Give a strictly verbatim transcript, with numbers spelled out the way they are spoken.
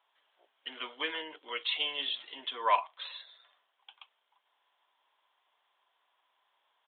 and the women were changed into rocks.